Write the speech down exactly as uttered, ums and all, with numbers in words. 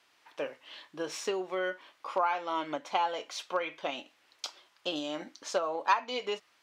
the silver Krylon metallic spray paint. And so I did this